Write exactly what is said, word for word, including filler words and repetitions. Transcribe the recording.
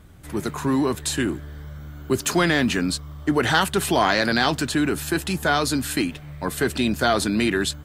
with a crew of two. With twin engines, it would have to fly at an altitude of fifty thousand feet, or fifteen thousand meters,